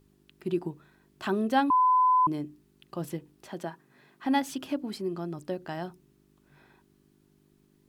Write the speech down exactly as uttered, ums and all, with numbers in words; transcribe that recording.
그리고 당장 있는 것을 찾아 하나씩 해보시는 건 어떨까요?